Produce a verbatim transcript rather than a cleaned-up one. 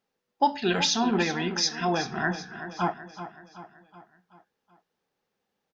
Popular song lyrics, however, are